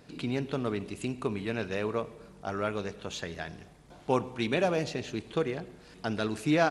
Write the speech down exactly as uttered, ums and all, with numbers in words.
quinientos noventa y cinco millones de euros a lo largo de estos seis años. Por primera vez en su historia, Andalucía